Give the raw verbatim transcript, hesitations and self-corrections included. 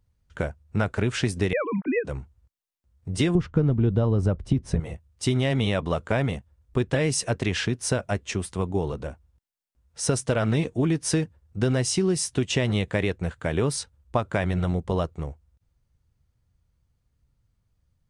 накрывшись дырявым пледом. Девушка наблюдала за птицами, тенями и облаками, пытаясь отрешиться от чувства голода. Со стороны улицы доносилось стучание каретных колес по каменному полотну.